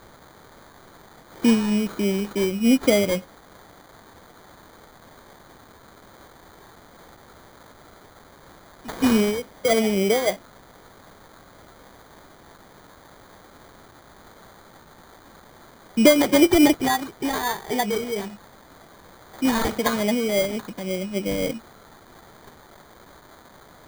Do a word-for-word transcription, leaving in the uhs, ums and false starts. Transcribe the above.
Sí, sí, sí, muy chévere. Sí, terminé. Donde tienes que mezclar la, la bebida. Ah, que también las ideas, que también las ideas.